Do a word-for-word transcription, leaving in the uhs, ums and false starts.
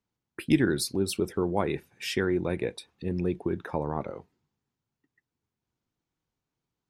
Peters lives with her wife, Sherry Leggett, in Lakewood, Colorado.